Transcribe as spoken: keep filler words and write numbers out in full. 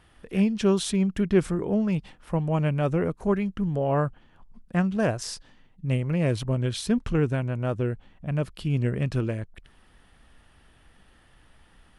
The angels seem to differ only from one another according to more and less, namely, as one is simpler than another and of keener intellect.